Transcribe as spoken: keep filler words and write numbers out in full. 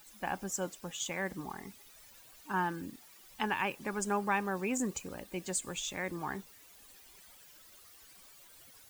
the episodes were shared more. Um, and I there was no rhyme or reason to it. They just were shared more.